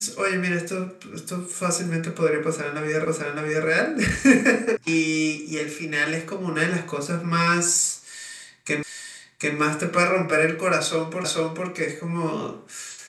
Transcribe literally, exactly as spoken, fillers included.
Oye, mira, esto, esto fácilmente podría pasar en la vida, pasar en la vida real. Y, y al final es como una de las cosas más que, que más te puede romper el corazón, por, porque es como